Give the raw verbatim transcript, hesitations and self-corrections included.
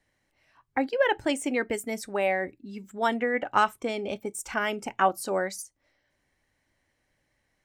Are you at a place in your business where you've wondered often if it's time to outsource?